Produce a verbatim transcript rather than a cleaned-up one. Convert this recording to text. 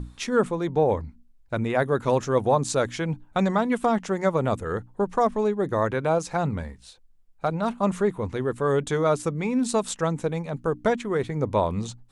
cheerfully borne, and the agriculture of one section and the manufacturing of another were properly regarded as handmaids, and not unfrequently referred to as the means of strengthening and perpetuating the bonds